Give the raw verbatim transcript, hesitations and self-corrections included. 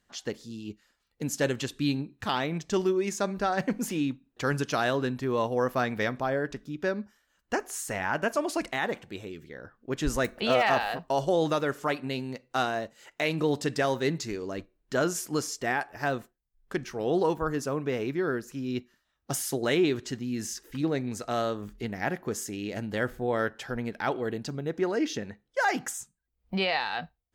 that he, instead of just being kind to Louis sometimes, he turns a child into a horrifying vampire to keep him. That's sad. That's almost like addict behavior, which is like yeah. a, a, a whole other frightening uh, angle to delve into. Like, does Lestat have control over his own behavior, or is he a slave to these feelings of inadequacy and therefore turning it outward into manipulation? Yikes! Yeah.